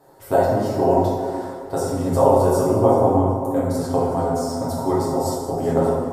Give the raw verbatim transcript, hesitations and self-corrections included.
vielleicht nicht lohnt, dass ich mich ins Auto setze und rüberkomme, ähm, ist das, glaube ich, mal ganz, ganz cool, das auszuprobieren. Also